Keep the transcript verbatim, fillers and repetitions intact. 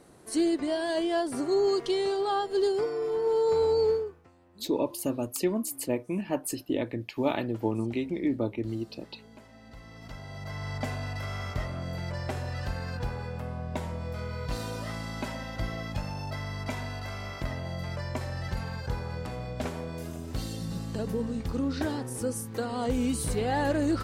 Тебя я звуки ловлю. Zu Observationszwecken hat sich die Agentur eine Wohnung gegenüber gemietet. Над тобой кружатся стаи серых